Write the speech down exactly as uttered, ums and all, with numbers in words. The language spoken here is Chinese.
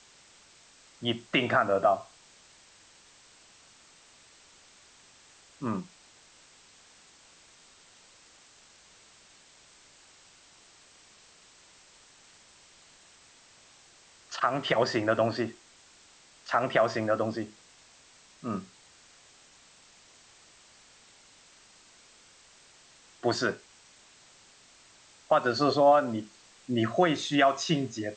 一定看得到。嗯，长条形的东西，长条形的东西。嗯，不是，或者是说你你会需要清洁